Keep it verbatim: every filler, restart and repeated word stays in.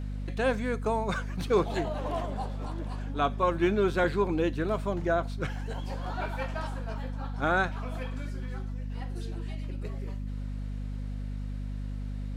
C'est un vieux con. La pauvre lune nous a journée, tu l'enfant de garce. Hein?